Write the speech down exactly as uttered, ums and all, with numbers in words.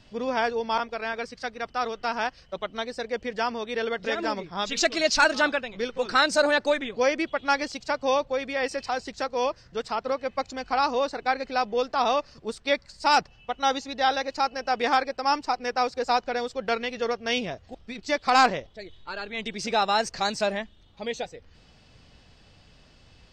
गुरु है वो मांग कर रहे हैं, अगर शिक्षक गिरफ्तार होता है तो पटना की सड़कें फिर जाम होगी, रेलवे ट्रैक जाम होगी। हाँ, शिक्षक के लिए छात्र जाम कर देंगे। बिल्कुल, खान सर हो या कोई भी हो, कोई भी पटना के शिक्षक हो, कोई भी ऐसे शिक्षक हो जो छात्रों के पक्ष में खड़ा हो, सरकार के खिलाफ बोलता हो, उसके साथ पटना विश्वविद्यालय के छात्र नेता, बिहार के तमाम छात्र नेता उसके साथ खड़े हैं, उसको डरने की जरूरत नहीं है, पीछे खड़ा है। आरआरबी एनटीपीसी का आवाज खान सर है हमेशा से।